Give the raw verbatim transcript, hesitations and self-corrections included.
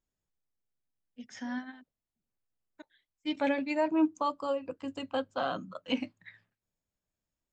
Exacto. Sí, para olvidarme un poco de lo que estoy pasando.